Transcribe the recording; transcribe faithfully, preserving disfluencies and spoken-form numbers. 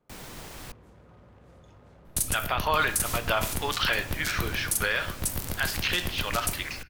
La parole est à Madame Audrey Dufeu-Schubert, inscrite sur l'article